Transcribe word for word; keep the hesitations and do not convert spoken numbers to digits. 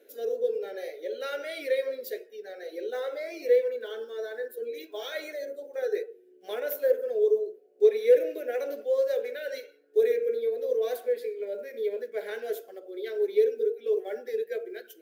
ஸ்வரூபம் தானே, எல்லாமே இறைவனின் சக்தி தானே, எல்லாமே இறைவனின் ஆன்மா தானேன்னு சொல்லி வாயில இருக்கக்கூடாது, மனசுல இருக்கணும். ஒரு ஒரு எறும்பு நடந்து போகுது அப்படின்னா அது ஒரு இப்ப நீங்க வந்து ஒரு வாஷ் பேஷன்ல வந்து நீங்க வந்து இப்ப ஹேண்ட் வாஷ் பண்ண போறீங்க, அங்க ஒரு எறும்பு இருக்குல்ல, ஒரு வண்டு இருக்கு அப்படின்னா